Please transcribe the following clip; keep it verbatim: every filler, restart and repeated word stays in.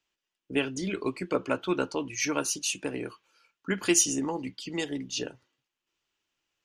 Verdil occupe un plateau datant du Jurassique supérieur, plus précisément du Kimméridgien.